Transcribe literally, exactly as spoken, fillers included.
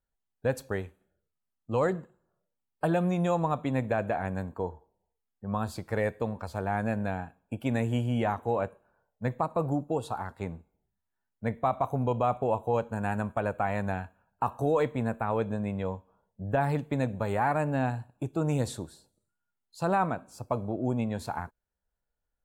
Let's pray. Lord, alam ninyo ang mga pinagdadaanan ko, yung mga sikretong kasalanan na ikinahihiya ko at nagpapagupo sa akin. Nagpapakumbaba po ako at nananampalataya na ako ay pinatawad na ninyo dahil pinagbayaran na ito ni Jesus. Salamat sa pagbuo ninyo sa akin.